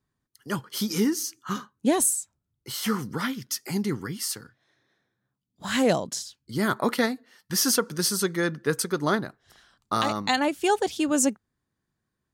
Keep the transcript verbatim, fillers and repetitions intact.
No, he is? Yes. You're right. And Eraser. Wild. Yeah. Okay. This is a this is a good that's a good lineup. Um, I, and I feel that he was a